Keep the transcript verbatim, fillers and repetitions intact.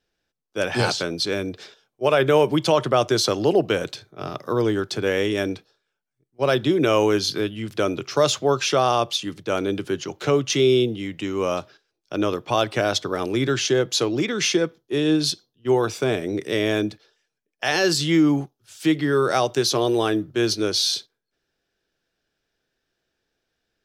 that happens. Yes. And what I know, we talked about this a little bit uh, earlier today, and what I do know is that you've done the trust workshops, you've done individual coaching, you do uh, another podcast around leadership. So leadership is your thing. And as you figure out this online business,